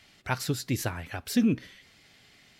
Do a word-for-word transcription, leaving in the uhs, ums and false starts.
Praxis Design ครับซึ่ง